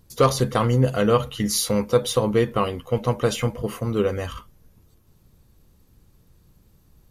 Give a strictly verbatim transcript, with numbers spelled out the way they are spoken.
L'histoire se termine alors qu'ils sont absorbés par une contemplation profonde de la mer.